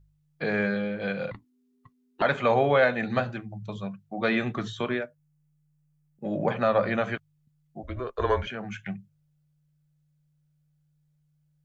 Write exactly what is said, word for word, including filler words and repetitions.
آه، عارف لو هو يعني المهدي المنتظر وجاي ينقذ سوريا و- واحنا رأينا فيه وكده، انا ما عنديش اي مشكلة.